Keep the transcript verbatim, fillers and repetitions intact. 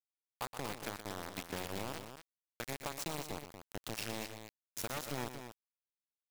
ako je toto videnie pre pacientov, pretože zrazu